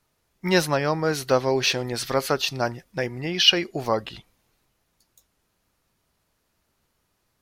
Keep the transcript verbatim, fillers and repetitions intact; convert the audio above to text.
"Nieznajomy zdawał się nie zwracać nań najmniejszej uwagi."